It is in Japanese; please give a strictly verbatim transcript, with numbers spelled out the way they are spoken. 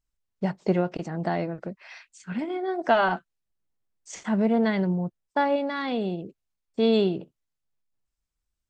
やってるわけじゃん、大学。それでなんか、喋れないのもったいないし、